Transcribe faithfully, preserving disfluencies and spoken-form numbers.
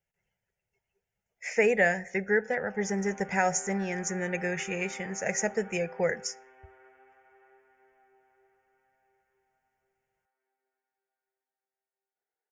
Fatah, the group that represented the Palestinians in the negotiations, accepted the accords.